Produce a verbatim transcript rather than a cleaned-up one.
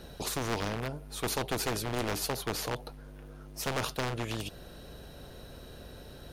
Cour Souveraine, soixante-seize mille cent soixante Saint-Martin-du-Vivier